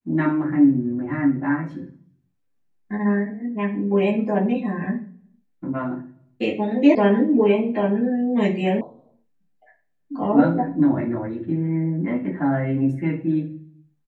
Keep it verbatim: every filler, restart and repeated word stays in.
năm hành mười hai mười ba chị. À, nhạc Bùi Anh Tuấn đấy hả? Vâng. Chị cũng biết Tuấn, Bùi Anh Tuấn nổi tiếng. Có vâng, nổi nổi cái cái thời ngày xưa khi